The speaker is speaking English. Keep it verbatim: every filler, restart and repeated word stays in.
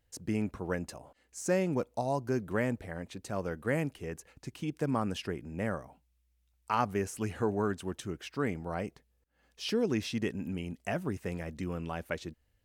It's being parental, saying what all good grandparents should tell their grandkids to keep them on the straight and narrow. Obviously, her words were too extreme, right? Surely she didn't mean everything I do in life I should.